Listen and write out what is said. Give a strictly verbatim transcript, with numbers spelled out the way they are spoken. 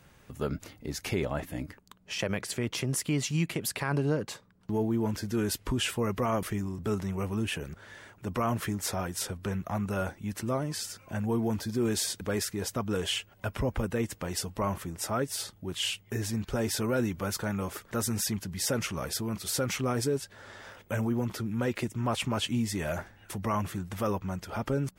of them is key, I think. Przemek Swierczynski is UKIP's candidate. What we want to do is push for a brownfield building revolution. The brownfield sites have been underutilised, and what we want to do is basically establish a proper database of brownfield sites, which is in place already, but it's kind of doesn't seem to be centralised. So we want to centralise it, and we want to make it much, much easier for brownfield development to happen.